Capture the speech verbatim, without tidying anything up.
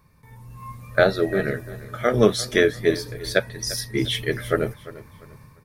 As a winner, Carlos gave his acceptance speech in front of